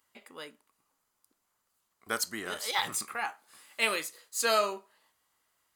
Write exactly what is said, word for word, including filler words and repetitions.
like that's B S. Yeah, it's crap. Anyways, so